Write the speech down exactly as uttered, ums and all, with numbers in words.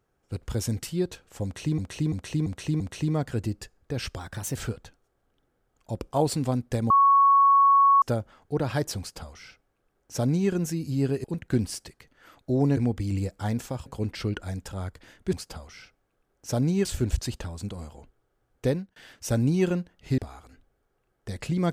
wird präsentiert vom Klima, Klima, Klima, Klima, Klimakredit der Sparkasse Fürth. Ob Außenwanddämmung oder Heizungstausch. Sanieren Sie Ihre und günstig. Ohne Immobilie einfach Grundschuldeintrag, Bildungstausch. Saniert fünfzigtausend Euro. Denn Sanieren hilft. Der Klima